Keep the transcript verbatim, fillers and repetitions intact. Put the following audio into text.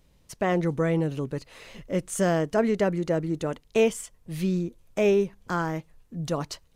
expand your brain a little bit. It's uh, w w w dot s v a i dot